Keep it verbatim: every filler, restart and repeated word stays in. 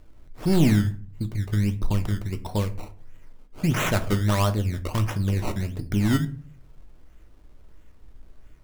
Hmm, he continued, pointing to the corpse. He suffered not in the consummation of the deed.